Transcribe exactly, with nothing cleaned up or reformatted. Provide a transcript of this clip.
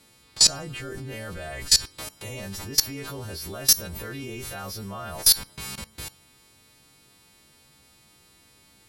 Side curtain airbags. And this vehicle has less than thirty-eight thousand miles.